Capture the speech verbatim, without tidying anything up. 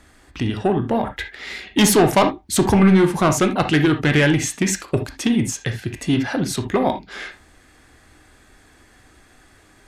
bli hållbart. I så fall så kommer du nu få chansen att lägga upp en realistisk och tidseffektiv hälsoplan